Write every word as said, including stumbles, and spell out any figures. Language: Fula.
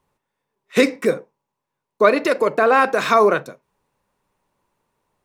hikka korite ko talata hawrata